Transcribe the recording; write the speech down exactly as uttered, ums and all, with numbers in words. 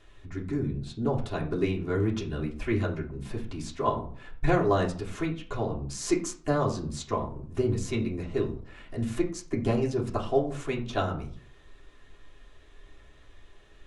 Dragoons, not, I believe, originally three hundred fifty strong, paralyzed a French column six thousand strong, then ascending the hill, and fixed the gaze of the whole French army.